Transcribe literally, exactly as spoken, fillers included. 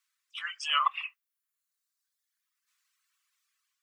Tu le dis, hein.